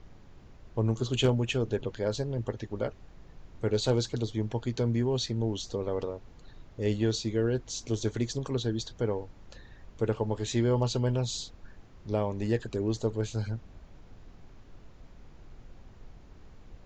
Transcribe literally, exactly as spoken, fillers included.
o nunca he escuchado mucho de lo que hacen en particular, pero esa vez que los vi un poquito en vivo sí me gustó, la verdad. Ellos, Cigarettes, los de Freaks nunca los he visto, pero, pero como que sí veo más o menos la ondilla que te gusta, pues. Ajá.